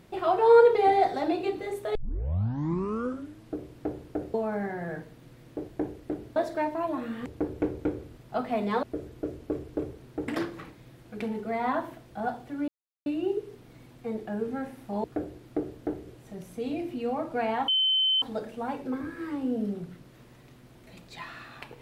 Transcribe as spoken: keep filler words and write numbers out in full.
Hey, hold on a bit. Let me get this thing. Or let's grab our line. Okay, now we're going to graph up three and over four. So see if your graph looks like mine. Good job.